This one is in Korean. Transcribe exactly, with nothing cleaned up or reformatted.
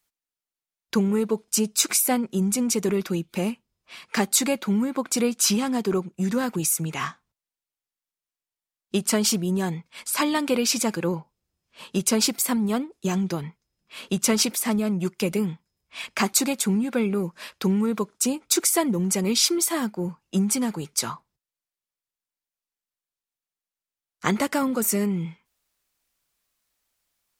동물복지 축산 인증 제도를 도입해 가축의 동물복지를 지향하도록 유도하고 있습니다. 이천십이 년 산란계를 시작으로 이천십삼 년 양돈, 이천십사 년 육계 등 가축의 종류별로 동물복지 축산 농장을 심사하고 인증하고 있죠. 안타까운 것은